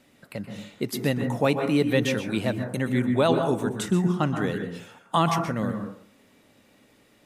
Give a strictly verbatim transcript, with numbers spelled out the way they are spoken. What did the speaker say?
And it's been quite the adventure. We have interviewed well over two hundred entrepreneurs.